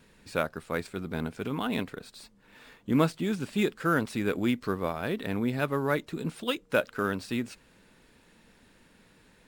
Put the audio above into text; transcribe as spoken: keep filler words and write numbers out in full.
sacrifice for the benefit of my interests. You must use the fiat currency that we provide, and we have a right to inflate that currency.